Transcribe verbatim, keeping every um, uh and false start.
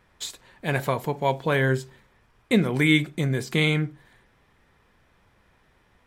N F L football players in the league in this game.